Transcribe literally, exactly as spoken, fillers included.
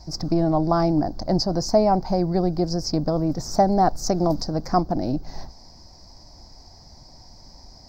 It's to be in alignment. And so the Say on Pay really gives us the ability to send that signal to the company.